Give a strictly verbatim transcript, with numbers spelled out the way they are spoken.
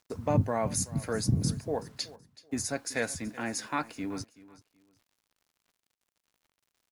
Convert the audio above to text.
Bobrov's first sport. His success in ice hockey was